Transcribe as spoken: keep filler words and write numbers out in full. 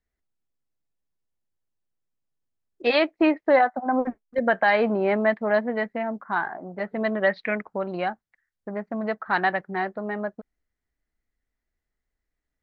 एक चीज तो यार तुमने मुझे बताई नहीं है। मैं थोड़ा सा जैसे हम खा जैसे मैंने रेस्टोरेंट खोल लिया, तो जैसे मुझे खाना रखना है तो मैं मतलब